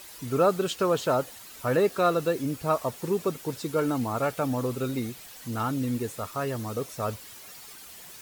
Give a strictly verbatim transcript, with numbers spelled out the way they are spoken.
ದುರಾದೃಷ್ಟವಶಾತ್ ಹಳೆ ಕಾಲದ ಇಂಥ ಅಪರೂಪದ್ ಕುರ್ಚಿಗಳ್ನ ಮಾರಾಟ ಮಾಡೋದ್ರಲ್ಲಿ ನಾನ್ ನಿಮ್ಗೆ ಸಹಾಯ ಮಾಡೋಕ್ ಸಾಧ್ಯ